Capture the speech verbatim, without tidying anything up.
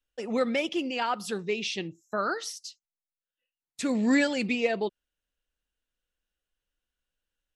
we're making the observation first to really be able